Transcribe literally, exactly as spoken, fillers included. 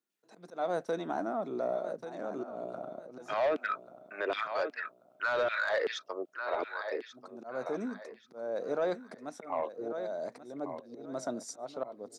تحب تلعبها تاني معانا ولا تاني ولا نقعد نلعبها تاني؟ لا لا قشطة، ممكن نلعبها تاني. ممكن نلعبها تاني. طب ايه رأيك مثلا، ايه رأيك اكلمك بالليل مثلا الساعة عشرة على الواتساب